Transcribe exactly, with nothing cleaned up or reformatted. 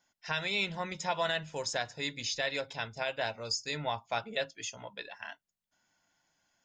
همه اینها میتوانند فرصتهای بیشتر یا کمتر در راستای موفقیت به شما بدهند.